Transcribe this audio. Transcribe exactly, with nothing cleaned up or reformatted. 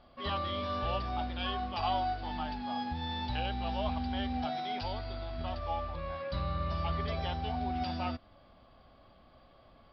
यानी ओम अग्नि स्वाहा सोमाय स्वाहा। हे प्रभु, हमें एक अग्नि हो तो दूसरा सोम हो जाए। अग्नि कहते हैं ऊष्णता